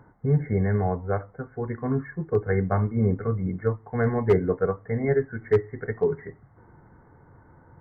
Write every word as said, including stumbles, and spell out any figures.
Infine Mozart fu riconosciuto tra i bambini prodigio come modello per ottenere successi precoci.